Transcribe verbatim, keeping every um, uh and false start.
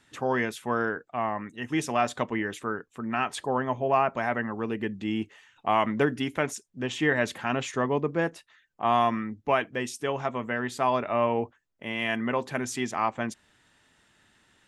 notorious for um, at least the last couple of years for for not scoring a whole lot, but having a really good D. Um, their defense this year has kind of struggled a bit, um, but they still have a very solid O, and Middle Tennessee's offense